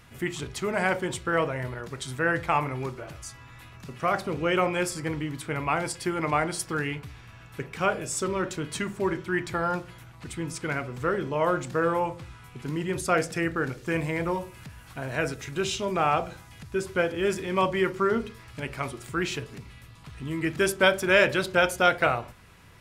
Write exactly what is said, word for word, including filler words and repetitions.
It features a two and a half inch barrel diameter, which is very common in wood bats. The approximate weight on this is going to be between a minus two and a minus three. The cut is similar to a two forty-three turn, which means it's going to have a very large barrel with a medium-sized taper and a thin handle. Uh, it has a traditional knob. This bat is M L B approved, and it comes with free shipping. And you can get this bat today at just bats dot com.